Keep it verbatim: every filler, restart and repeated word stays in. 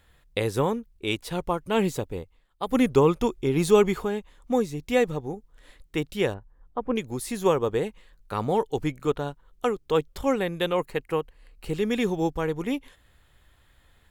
এজন H R partner হিচাপে আপুনি দলটো এৰি যোৱাৰ বিষয়ে মই যেতিয়াই ভাবোঁ তেতিয়া আপুনি গুচি যোৱাৰ বাবে কামৰ অভিজ্ঞতা আৰু তথ্যৰ লেনদেনৰ ক্ষেত্ৰত খেলিমেলি হ'বও পাৰে বুলি